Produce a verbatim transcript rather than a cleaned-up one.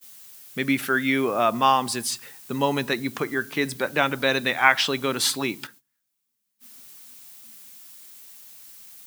Maybe for you uh, moms, it's the moment that you put your kids down to bed and they actually go to sleep.